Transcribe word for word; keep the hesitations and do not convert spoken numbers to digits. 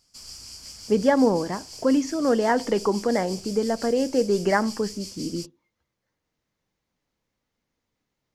Vediamo ora quali sono le altre componenti della parete dei gram positivi.